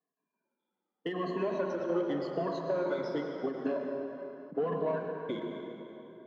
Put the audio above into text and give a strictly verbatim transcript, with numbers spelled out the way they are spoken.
He was most successful in sports car racing with the Borgward team.